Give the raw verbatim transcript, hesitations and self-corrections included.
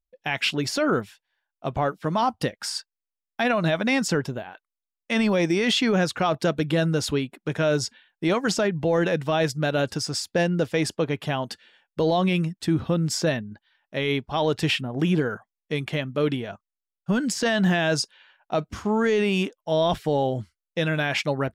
actually serve, apart from optics? I don't have an answer to that. Anyway, the issue has cropped up again this week because the Oversight Board advised Meta to suspend the Facebook account belonging to Hun Sen, a politician, a leader in Cambodia. Hun Sen has a pretty awful international reputation.